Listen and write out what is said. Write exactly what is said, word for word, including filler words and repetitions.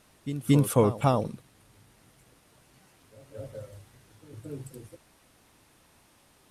in for a pound.